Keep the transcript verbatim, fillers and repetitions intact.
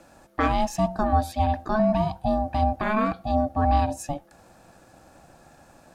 Parece como si el conde intentara imponerse.